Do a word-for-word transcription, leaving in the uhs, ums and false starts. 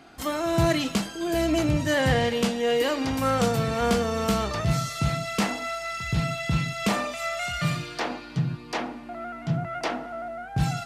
فاري ولا من داري يا يما